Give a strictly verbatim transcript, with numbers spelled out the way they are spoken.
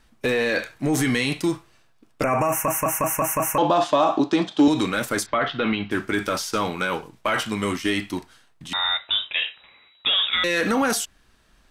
é, movimento para abafar, abafar o tempo todo, né? Faz parte da minha interpretação, né? Parte do meu jeito de... É, não é